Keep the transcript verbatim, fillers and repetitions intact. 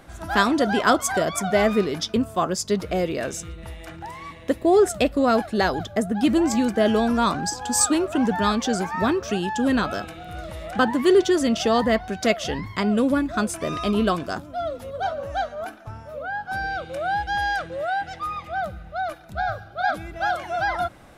found at the outskirts of their village in forested areas. The calls echo out loud as the gibbons use their long arms to swing from the branches of one tree to another. But the villagers ensure their protection and no one hunts them any longer.